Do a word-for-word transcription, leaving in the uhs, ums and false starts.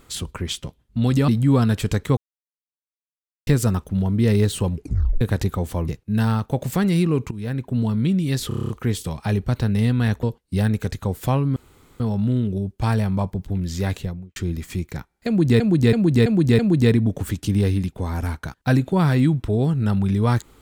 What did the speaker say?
Yesu Kristo. Mmoja alijua anachotakiwa keza na kumwambia Yesu amkue katika ufalme. Na kwa kufanya hilo tu, yani kumwamini Yesu Kristo, alipata neema yako, yani katika ufalme wa Mungu pale ambapo pumzi yake ya mwisho ilifika. Hebu jaribu, jaribu, jaribu, jaribu kufikiria hili kwa haraka. Alikuwa hayupo na mwili wake